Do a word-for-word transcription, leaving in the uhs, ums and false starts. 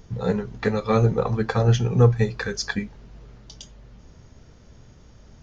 einem General im Amerikanischen Unabhängigkeitskrieg.